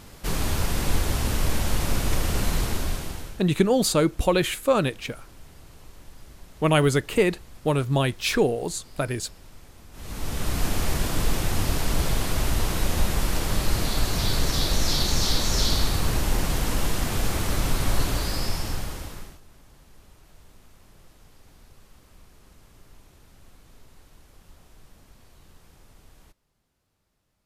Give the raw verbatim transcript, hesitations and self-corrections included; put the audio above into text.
And you can also polish furniture. When I was a kid, one of my chores, that is,